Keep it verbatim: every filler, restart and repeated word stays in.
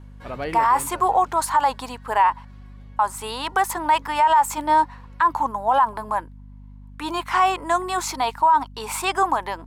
गासिबो अट' सालायगिरिफोरा जेबो सोंनाय गैयालासेनो आंखौ न'आव लांदोंमोन। बिनिखाय नों नेवसिनायखौ आं एसे गोमोदों।